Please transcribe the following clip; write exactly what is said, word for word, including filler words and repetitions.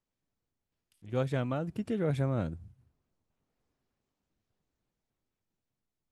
Jorge Amado? O que que é Jorge Amado?